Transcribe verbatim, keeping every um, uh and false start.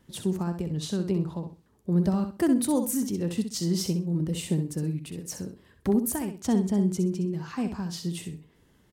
出发点的设定后，我们都要更做自己的去执行我们的选择与决策，不再战战兢兢的害怕失去，